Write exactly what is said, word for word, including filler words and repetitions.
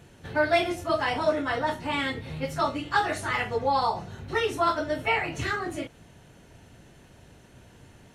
Her latest book I hold in my left hand. It's called The Other Side of the Wall. Please welcome the very talented